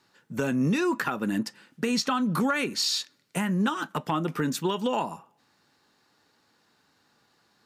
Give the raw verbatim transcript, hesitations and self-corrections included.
The new covenant based on grace and not upon the principle of law.